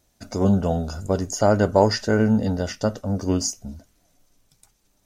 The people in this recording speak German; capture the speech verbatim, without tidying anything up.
Gründung war die Zahl der Baustellen in der Stadt am größten.